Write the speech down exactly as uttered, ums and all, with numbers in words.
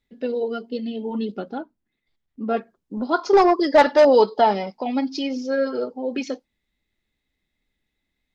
पे होगा कि नहीं वो नहीं पता, बट बहुत से लोगों के घर पे होता है, कॉमन चीज हो भी सकती